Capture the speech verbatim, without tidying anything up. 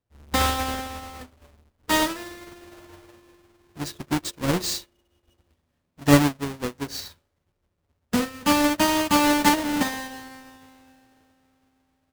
This repeats twice, then it goes like this.